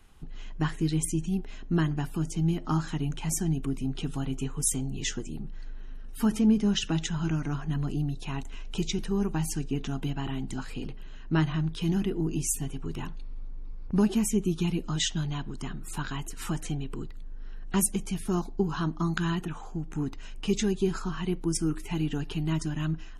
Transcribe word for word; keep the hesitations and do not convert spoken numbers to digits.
وقتی رسیدیم من و فاطمه آخرین کسانی بودیم که وارد حسینیه شدیم. فاطمه داشت بچه ها را راهنمایی می کرد که چطور وسایل را ببرند داخل. من هم کنار او ایستاده بودم. با کس دیگری آشنا نبودم، فقط فاطمه بود. از اتفاق او هم آنقدر خوب بود که جای خواهر بزرگتری را که ندارم